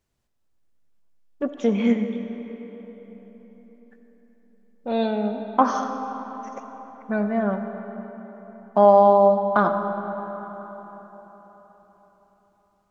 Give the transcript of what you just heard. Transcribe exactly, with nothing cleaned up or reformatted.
그치? 음, 아, 그러면, 어, 아,